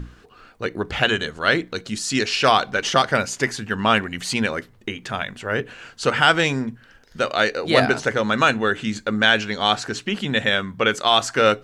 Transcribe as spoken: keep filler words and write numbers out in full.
like repetitive, right? Like you see a shot, that shot kind of sticks in your mind when you've seen it like eight times, right? So having the I, yeah. one bit stuck out in my mind where he's imagining Asuka speaking to him, but it's Asuka